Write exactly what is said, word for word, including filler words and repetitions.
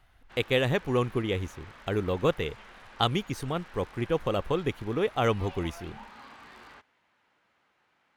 একেৰাহে পূৰণ কৰি আহিছো আৰু লগতে আমি কিছুমান প্ৰকৃত ফলাফল দেখিবলৈ আৰম্ভ কৰিছো।